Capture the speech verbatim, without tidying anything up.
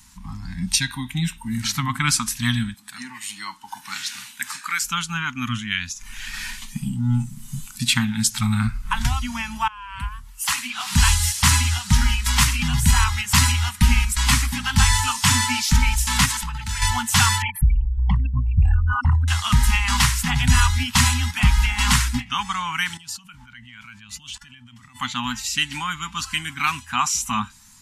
чековую книжку. И... Чтобы крыс отстреливать. И ружье покупаешь. Да? Так у крыс тоже, наверное, ружье есть. Печальная страна. Доброго времени суток, дорогие радиослушатели. Добро пожаловать в седьмой выпуск Иммигранткаста.